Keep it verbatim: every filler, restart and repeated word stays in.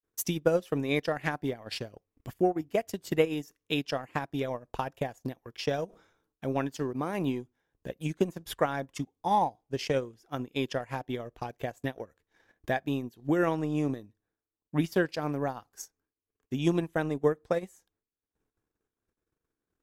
Steve Boese from the H R Happy Hour Show. Before we get to today's H R Happy Hour Podcast Network show, I wanted to remind you that you can subscribe to all the shows on the H R Happy Hour Podcast Network. That means We're Only Human, Research on the Rocks, The Human Friendly Workplace,